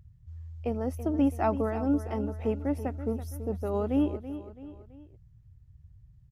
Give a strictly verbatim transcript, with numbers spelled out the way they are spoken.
A list of these algorithms and the papers that prove stability